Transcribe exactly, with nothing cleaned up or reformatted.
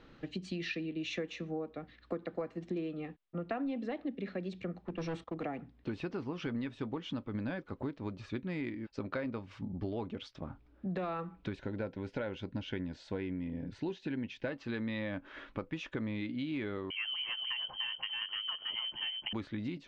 фетиши или еще чего-то, какое-то такое ответвление. Но там не обязательно переходить прям какую-то жесткую грань. То есть это, слушай, мне все больше напоминает какой-то вот действительно some kind of блогерство. Да. То есть, когда ты выстраиваешь отношения со своими слушателями, читателями, подписчиками и... будешь следить,